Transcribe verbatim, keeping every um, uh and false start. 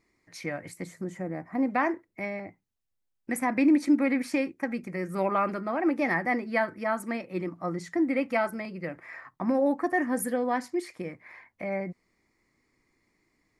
açıyor. İşte şunu şöyle yap. Hani ben e, mesela benim için böyle bir şey tabii ki de zorlandığımda var ama genelde hani ya- yazmaya elim alışkın. Direkt yazmaya gidiyorum. Ama o o kadar hazıra ulaşmış ki. e,